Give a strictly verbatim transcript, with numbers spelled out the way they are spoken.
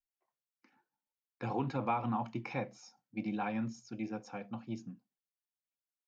Darunter waren auch die "Cats", wie die Lions zu dieser Zeit noch hießen.